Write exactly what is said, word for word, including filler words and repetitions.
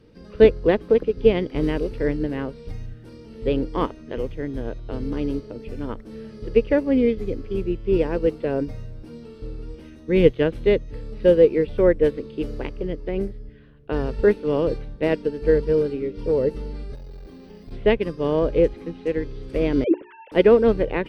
click, left click again, and that'll turn the mouse thing off. That'll turn the uh, mining function off. So be careful when you're using it in PvP. I would um, readjust it so that your sword doesn't keep whacking at things. Uh, first of all, it's bad for the durability of your sword. Second of all, it's considered spamming. I don't know if it actually